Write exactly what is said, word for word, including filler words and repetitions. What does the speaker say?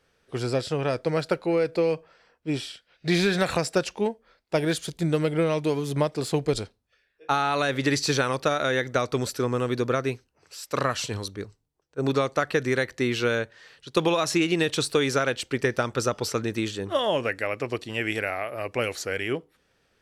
Akože začnou hrát. To máš takové to, víš, když jdeš na chlastačku, tak jdeš před tým do McDonaldu a zmatl soupeře. Ale videli ste Žanota, jak dal tomu Stillmanovi do brady? Strašne ho zbil. Ten mu dal také direkty, že, že to bolo asi jediné, čo stojí za reč pri tej Tampe za posledný týždeň. No, tak ale toto ti nevyhrá playoff sériu.